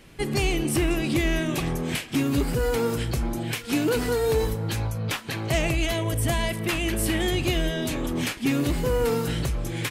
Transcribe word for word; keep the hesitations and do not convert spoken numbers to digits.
Into you, you, you, hey, what I've been to you, you.